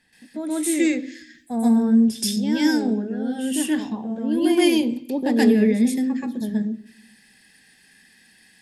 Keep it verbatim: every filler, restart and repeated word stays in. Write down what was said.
多去嗯体验，我觉得是好的，因为我感觉人生它不存